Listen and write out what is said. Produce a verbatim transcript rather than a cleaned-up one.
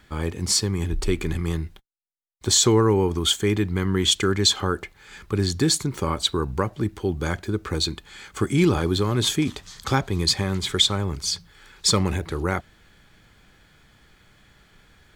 and Simeon had taken him in. The sorrow of those faded memories stirred his heart, but his distant thoughts were abruptly pulled back to the present, for Eli was on his feet, clapping his hands for silence. Someone had to rap.